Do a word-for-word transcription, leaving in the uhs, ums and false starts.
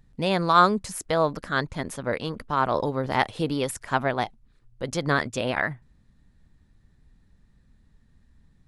Nan longed to spill the contents of her ink bottle over that hideous coverlet, but did not dare.